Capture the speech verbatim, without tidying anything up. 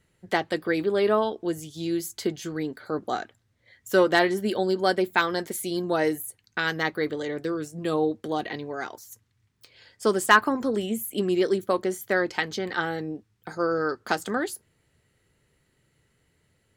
that the gravy ladle was used to drink her blood. So that is the only blood they found at the scene was on that gravy ladle. There was no blood anywhere else. So the Stockholm police immediately focused their attention on her customers.